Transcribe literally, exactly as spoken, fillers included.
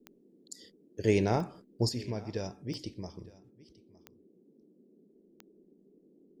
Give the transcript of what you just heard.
Rena muss sich mal wieder wichtig machen.